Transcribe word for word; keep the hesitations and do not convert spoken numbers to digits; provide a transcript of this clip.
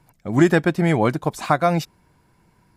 우리 대표팀이 월드컵 사 강